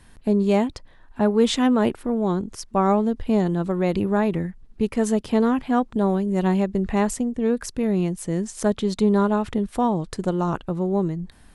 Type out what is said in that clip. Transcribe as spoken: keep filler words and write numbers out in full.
and yet I wish I might for once borrow the pen of a ready writer, because I cannot help knowing that I have been passing through experiences such as do not often fall to the lot of a woman.